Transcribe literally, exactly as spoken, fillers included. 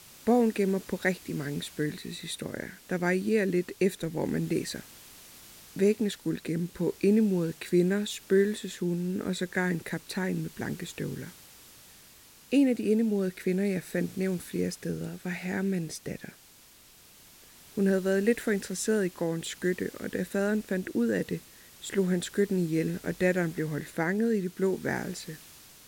Bogen gemmer på rigtig mange spøgelseshistorier, der varierer lidt efter, hvor man læser. Væggene skulle gemme på indemurede kvinder, spøgelseshunden og sågar en kaptajn med blanke støvler. En af de indemurede kvinder, jeg fandt nævnt flere steder, var herremandens datter. Hun havde været lidt for interesseret i gårdens skytte, og da faderen fandt ud af det, slog han skytten ihjel, og datteren blev holdt fanget i det blå værelse.